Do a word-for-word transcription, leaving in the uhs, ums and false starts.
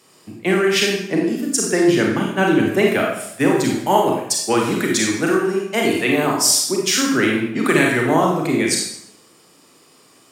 narration, and even some things you might not even think of. They'll do all of it, while you could do literally anything else. With TrueGreen, you can have your lawn looking as